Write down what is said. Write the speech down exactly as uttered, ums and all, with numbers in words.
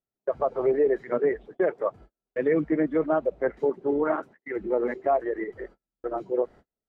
ci ha fatto vedere fino adesso. Certo, nelle ultime giornate, per fortuna, io ho giocato nel Cagliari e sono ancora